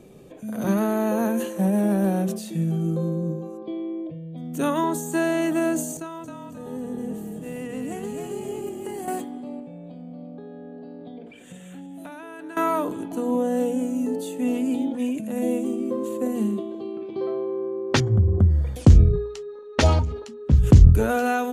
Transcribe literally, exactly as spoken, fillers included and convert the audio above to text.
I have to. Don't say there's something if I know the way you treat me ain't fair. Girl, I